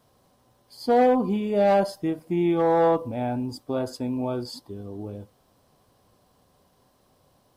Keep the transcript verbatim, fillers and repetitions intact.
So he asked if the old man's blessing was still with